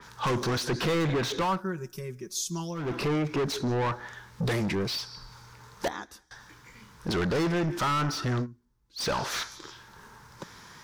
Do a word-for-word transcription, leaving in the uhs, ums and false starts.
hopeless. The cave gets darker, the cave gets smaller, the cave gets more dangerous. That is where David finds himself.